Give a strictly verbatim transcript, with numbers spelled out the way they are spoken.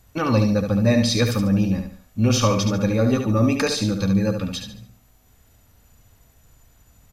en la independència femenina, no sols material i econòmica, sinó també de pensament.